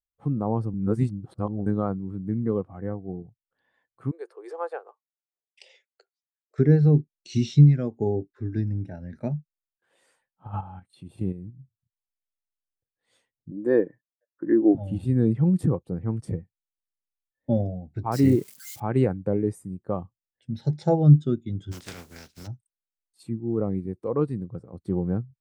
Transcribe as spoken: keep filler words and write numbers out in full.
혼 나와서 너지 당분간 무슨 능력을 발휘하고 그런 게 더 이상하지 않아? 그래서 귀신이라고 부르는 게 아닐까? 아 귀신. 근데 그리고 어. 귀신은 형체가 없잖아 형체. 어 그치. 발이 발이 안 달려 있으니까 좀 사차원적인 존재라고 해야 되나? 지구랑 이제 떨어지는 거죠 어찌 보면.